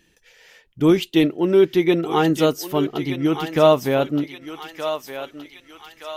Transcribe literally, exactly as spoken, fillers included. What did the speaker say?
Durch den unnötigen Einsatz von Antibiotika werden